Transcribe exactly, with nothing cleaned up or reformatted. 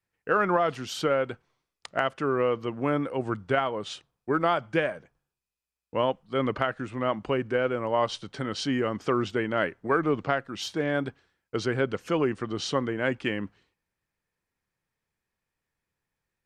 Aaron Rodgers said after uh, the win over Dallas, "We're not dead." Well, then the Packers went out and played dead in a loss to Tennessee on Thursday night. Where do the Packers stand as they head to Philly for the Sunday night game?